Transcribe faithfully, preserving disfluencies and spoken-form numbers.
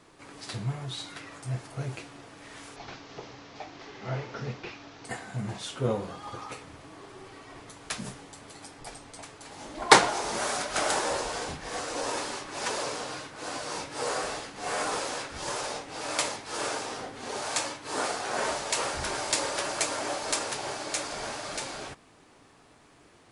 It's a mouse, left click, right click, and a scroll left click.